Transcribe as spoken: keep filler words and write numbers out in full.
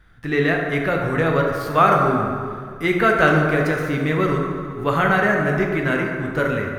असलेल्या एका घोड्यावर स्वार होऊन एका तालुक्याच्या सीमेवरून वाहणाऱ्या नदीकिनारी उतरले.